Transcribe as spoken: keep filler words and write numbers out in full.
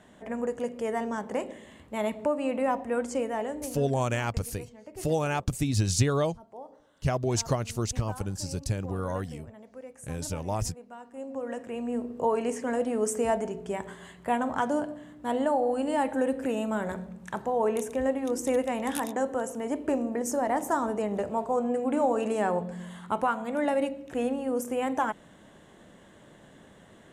ബട്ടണും കൂടി ക്ലിക്ക് ചെയ്താൽ മാത്രമേ ഞാൻ എപ്പോൾ വീഡിയോ അപ്ലോഡ് ചെയ്താലും full on apathy. Full on apathy is a zero. Cowboys Crunch First Confidence is a ten. Where are you? As uh, lots of cream cream oily use ചെയ്യാതിരിക്കുക കാരണം അത് നല്ല ഓയിലി ആയിട്ടുള്ള ഒരു ക്രീമാണ് അപ്പോൾ ഓയിലി സ്കിൻ ഉള്ള യൂസ് ചെയ്ത് കഴിഞ്ഞാൽ ഹൺഡ്രഡ് പെർസെൻറ്റേജ് പിമ്പിൾസ് വരാൻ സാധ്യതയുണ്ട് മുഖം ഒന്നും കൂടി ഓയിലി ആവും അപ്പോൾ അങ്ങനെയുള്ളവർ ക്രീം യൂസ് ചെയ്യാൻ